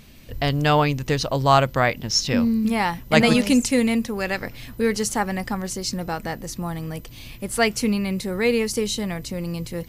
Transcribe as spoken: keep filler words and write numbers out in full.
and knowing that there's a lot of brightness too. Mm. Yeah, like and that you can tune into whatever. We were just having a conversation about that this morning. Like, it's like tuning into a radio station or tuning into a,